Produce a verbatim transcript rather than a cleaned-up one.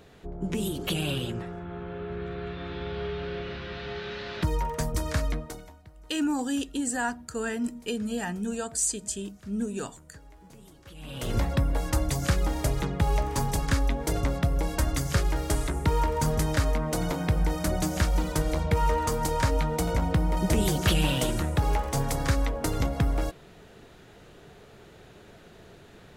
The game. Emory Isaac Cohen est né à New York City, New York. The game. The game.